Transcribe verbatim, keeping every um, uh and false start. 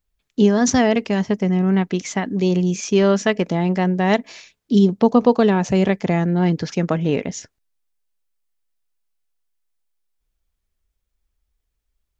Y vas a ver que vas a tener una pizza deliciosa que te va a encantar y poco a poco la vas a ir recreando en tus tiempos libres.